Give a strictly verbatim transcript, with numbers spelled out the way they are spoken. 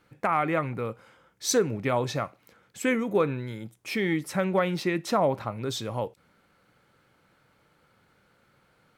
大量的圣母雕像，所以如果你去参观一些教堂的时候，